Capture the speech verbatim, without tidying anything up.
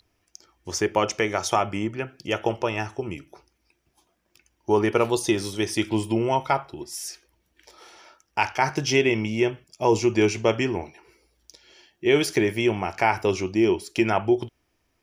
Você pode pegar sua Bíblia e acompanhar comigo. Vou ler para vocês os versículos do um ao quatorze. A carta de Jeremias aos judeus de Babilônia. Eu escrevi uma carta aos judeus que Nabucodonosor